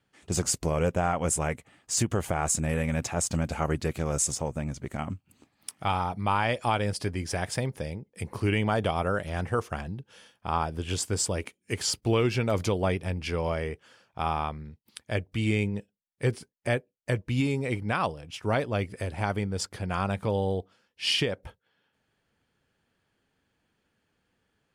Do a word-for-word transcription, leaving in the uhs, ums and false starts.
just exploded that was like super fascinating and a testament to how ridiculous this whole thing has become. Uh, my audience did the exact same thing, including my daughter and her friend. Uh, there's just this like explosion of delight and joy, um, at being, it's at, at being acknowledged, right? Like at having this canonical ship